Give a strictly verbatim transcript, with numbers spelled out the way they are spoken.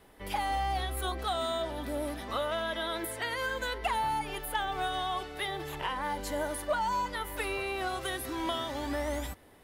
castle golden, but until the gates are open, I just wanna feel this moment.